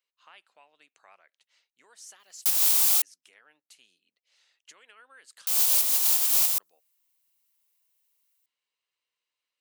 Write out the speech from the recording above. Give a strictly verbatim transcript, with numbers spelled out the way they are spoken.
high-quality product. Your satisfaction is guaranteed. Join Armor is comfortable.